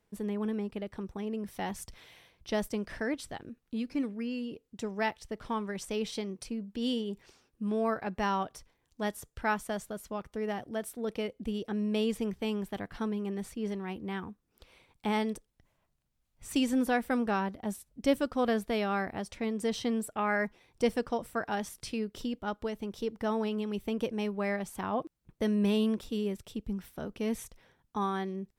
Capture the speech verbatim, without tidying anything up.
and they want to make it a complaining fest, just encourage them. You can redirect the conversation to be more about, let's process, let's walk through that. Let's look at the amazing things that are coming in the season right now. And seasons are from God. As difficult as they are, as transitions are difficult for us to keep up with and keep going, and we think it may wear us out, the main key is keeping focused on